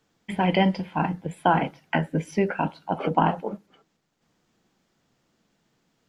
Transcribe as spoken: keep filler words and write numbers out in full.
This identified the site as the Sukkot of the Bible.